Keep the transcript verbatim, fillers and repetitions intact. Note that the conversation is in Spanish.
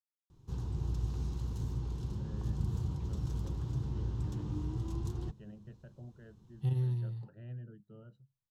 que tienen que estar como que diferenciados por género y todo eso.